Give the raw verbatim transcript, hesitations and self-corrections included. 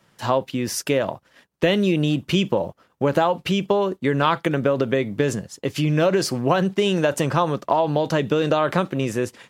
to help you scale. Then you need people. Without people, you're not going to build a big business. If you notice, one thing that's in common with all multi-billion dollar companies is